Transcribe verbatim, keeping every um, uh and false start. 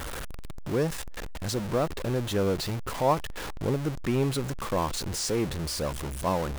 with as abrupt an agility, caught one of the beams of the cross and saved himself with volley.